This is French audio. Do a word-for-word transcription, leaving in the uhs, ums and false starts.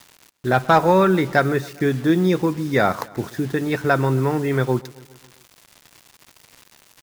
La parole est à Monsieur Denys Robiliard, pour soutenir l'amendement numéro